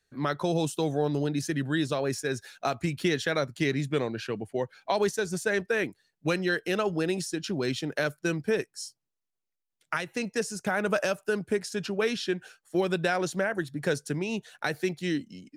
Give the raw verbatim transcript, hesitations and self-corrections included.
My co-host over on the Windy City Breeze always says, uh, Pete Kidd, shout out to Kid, he's been on the show before, always says the same thing. When you're in a winning situation, F them picks. I think this is kind of a F them pick situation for the Dallas Mavericks, because to me, I think you